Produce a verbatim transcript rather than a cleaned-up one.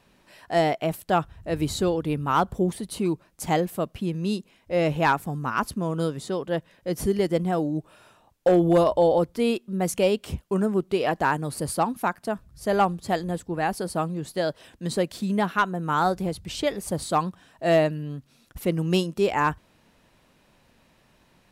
efter vi så det meget positive tal for P M I her for marts måned. Vi så det tidligere den her uge. Og, og, og det, man skal ikke undervurdere, at der er noget sæsonfaktor, selvom tallene skulle være sæsonjusteret. Men så i Kina har man meget det her specielle sæsonfænomen, øhm, det er